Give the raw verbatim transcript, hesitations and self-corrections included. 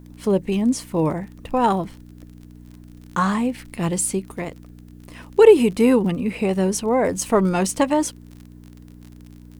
Philippians four twelve. I've got a secret. What do you do when you hear those words? For most of us,